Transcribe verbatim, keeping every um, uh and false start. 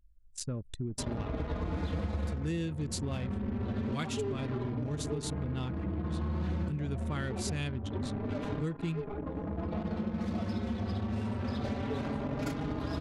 itself to its lot, to live its life watched by the remorseless binoculars, under the fire of savages, lurking